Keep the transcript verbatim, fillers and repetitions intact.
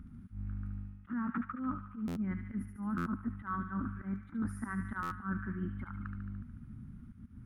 Trabuco Canyon is north of the town of Rancho Santa Margarita.